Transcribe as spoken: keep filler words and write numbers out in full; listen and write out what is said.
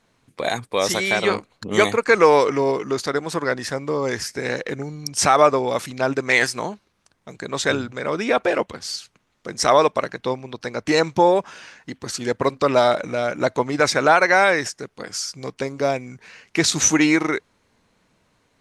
Pues, puedo Sí, sacar. yo, yo me- creo que lo, lo, lo estaremos organizando este, en un sábado a final de mes, ¿no? Aunque no sea el mero día, pero pues en sábado para que todo el mundo tenga tiempo y pues si de pronto la, la, la comida se alarga, este, pues no tengan que sufrir